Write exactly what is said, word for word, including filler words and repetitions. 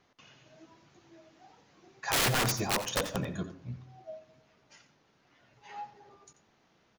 Kairo ist die Hauptstadt von Ägypten.